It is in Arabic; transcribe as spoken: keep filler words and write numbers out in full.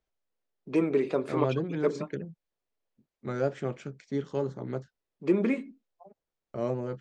ديمبلي كان في آه، ما ماتشات ديمبلي نفس بيلعبها. الكلام، ما لعبش ماتشات كتير خالص عامة. ديمبلي اه ما